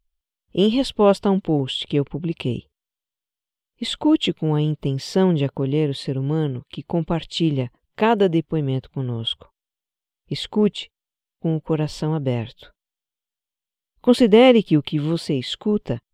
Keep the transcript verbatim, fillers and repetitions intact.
em resposta a um post que eu publiquei. Escute com a intenção de acolher o ser humano que compartilha cada depoimento conosco. Escute com o coração aberto. Considere que o que você escuta